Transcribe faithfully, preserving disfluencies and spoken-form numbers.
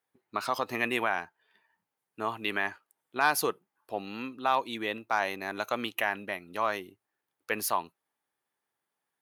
มาเข้าคอนเทนต์กันดีกว่าเนาะดีไหมล่าสุดผมเล่าอิเวนต์ไปนะแล้วก็มีการแบ่งย่อยเป็นสอง